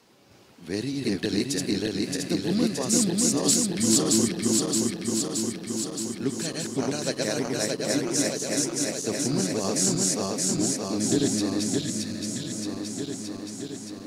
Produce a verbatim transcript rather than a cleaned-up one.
Very intelligent, intelligent. The woman was so beautiful, beautiful, beautiful, beautiful. Look at her, look at the character, like the woman was so intelligent, intelligent.